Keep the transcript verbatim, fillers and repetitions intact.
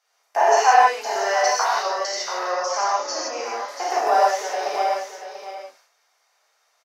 That is how you do it. I hope to grow yourself to you if it works for you.